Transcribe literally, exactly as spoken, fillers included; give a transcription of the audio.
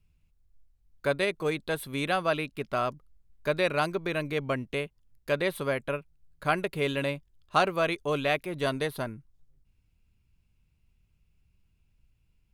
ਕਦੇ ਕੋਈ ਤਸਵੀਰਾਂ ਵਾਲੀ ਕਿਤਾਬ, ਕਦੇ ਰੰਗ-ਬਿਰੰਗੇ ਬੰਟੇ, ਕਦੇ ਸਵੈਟਰ, ਖੰਡ-ਖੇਲਣੇ, ਹਰ ਵਾਰੀ ਉਹ ਲੈ ਕੇ ਜਾਂਦੇ ਸਨ.